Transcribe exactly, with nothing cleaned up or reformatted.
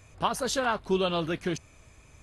Paslaşarak kullanıldı köşe.